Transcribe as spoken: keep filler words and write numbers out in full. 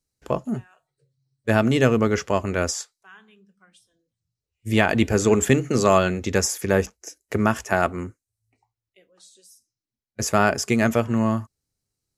gesprochen. Wir haben nie darüber gesprochen, dass wir die Person finden sollen, die das vielleicht gemacht haben. Es war, es ging einfach nur